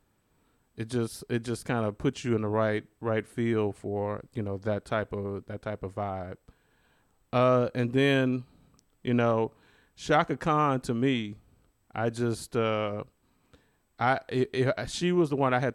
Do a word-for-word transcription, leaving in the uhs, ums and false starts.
it just it just kind of puts you in the right right feel for, you know, that type of that type of vibe. Uh, and then, you know, Chaka Khan, to me, I just uh, I it, it, she was the one I had